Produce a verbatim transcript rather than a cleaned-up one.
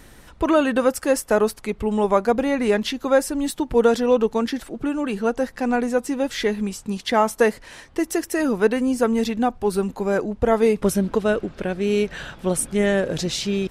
Podle lidovecké starostky Plumlova Gabriely Jančíkové se městu podařilo dokončit v uplynulých letech kanalizaci ve všech místních částech. Teď se chce jeho vedení zaměřit na pozemkové úpravy. Pozemkové úpravy vlastně řeší